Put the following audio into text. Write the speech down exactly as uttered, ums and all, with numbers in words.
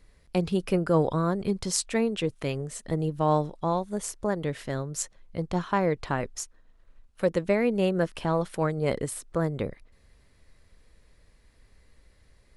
And he can go on into Stranger Things and evolve all the Splendor films into higher types, for the very name of California is splendor.